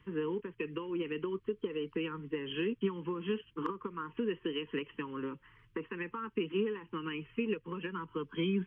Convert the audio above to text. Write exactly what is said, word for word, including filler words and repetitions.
zéro parce que d'autres, il y avait d'autres titres qui avaient été envisagés. Puis on va juste recommencer de ces réflexions-là. Fait que ça ne met pas en péril à ce moment-ci le projet d'entreprise